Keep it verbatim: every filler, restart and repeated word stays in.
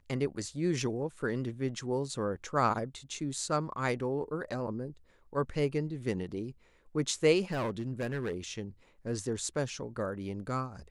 and it was usual for individuals or a tribe to choose some idol or element or pagan divinity which they held in veneration as their special guardian god.